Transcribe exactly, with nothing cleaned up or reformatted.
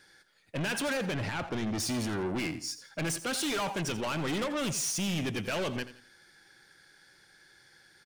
And that's what had been happening to Cesar Ruiz, and especially at offensive line, where you don't really see the development